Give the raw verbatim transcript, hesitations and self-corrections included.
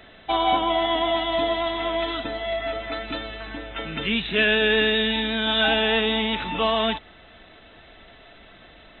Dzisiaj